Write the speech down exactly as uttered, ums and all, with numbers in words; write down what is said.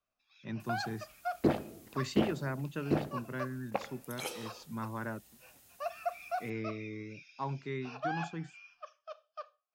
Entonces, pues sí, o sea, muchas veces comprar en el súper es más barato. Eh, aunque yo no soy